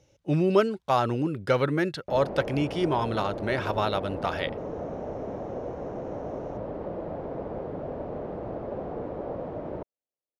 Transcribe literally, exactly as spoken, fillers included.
عموماً قانون گورنمنٹ اور تکنیکی معاملات میں حوالہ بنتا ہے۔